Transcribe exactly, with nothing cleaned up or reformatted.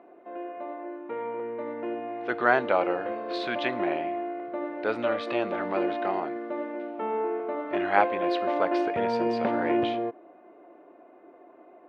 The granddaughter, Su Jingmei, doesn't understand that her mother's gone, and her happiness reflects the innocence of her age.